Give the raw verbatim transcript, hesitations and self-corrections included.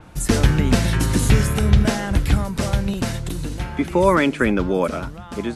Before entering the water, it is